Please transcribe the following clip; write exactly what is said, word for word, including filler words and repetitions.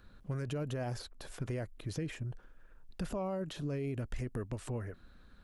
When the judge asked for the accusation, Defarge laid a paper before him.